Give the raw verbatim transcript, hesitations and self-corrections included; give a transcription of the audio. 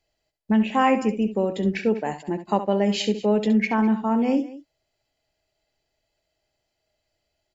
Mae'n rhaid iddi fod yn rhywbeth mae pobl eisiau bod yn rhan ohoni.